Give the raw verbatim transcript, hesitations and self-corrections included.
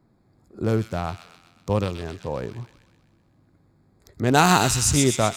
löytää todellinen toivo. Me nähdään se siitä,